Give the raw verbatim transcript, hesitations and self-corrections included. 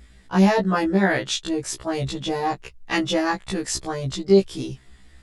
I had my marriage to explain to Jack, and Jack to explain to Dickie.